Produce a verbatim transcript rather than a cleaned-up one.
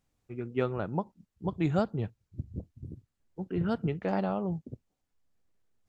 dần dần lại mất mất đi hết nhỉ, mất đi hết những cái đó luôn.